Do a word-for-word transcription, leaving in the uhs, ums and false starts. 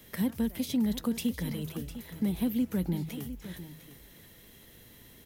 घर पर fishing net को ठीक कर रही थी। मैं हेवली प्रेग्नेंट थी।